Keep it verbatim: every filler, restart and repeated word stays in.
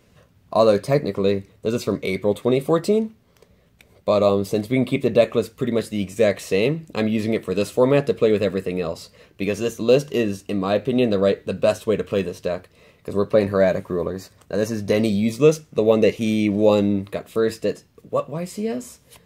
Although technically, this is from April twenty fourteen. But um, since we can keep the deck list pretty much the exact same, I'm using it for this format to play with everything else. Because this list is, in my opinion, the right, the best way to play this deck. Because we're playing Hieratic Rulers. Now this is Denny U's list, the one that he won, got first at, what Y C S?